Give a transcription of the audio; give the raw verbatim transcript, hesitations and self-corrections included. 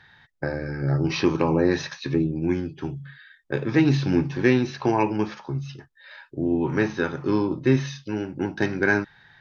Uh, uns Chevrolets que se vêem muito, uh, vêem-se muito, vêem-se com alguma frequência. O, mas uh, eu, desses não, não tenho grande